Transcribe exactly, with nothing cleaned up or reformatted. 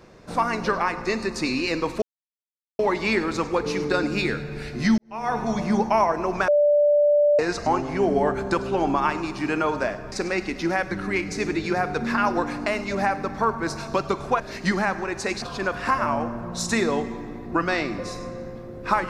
Find your identity in the four, four years of what you've done here. You are who you are, no matter what is on your diploma. I need you to know that. To make it, you have the creativity, you have the power, and you have the purpose. But the question, you have what it takes of how still remains. How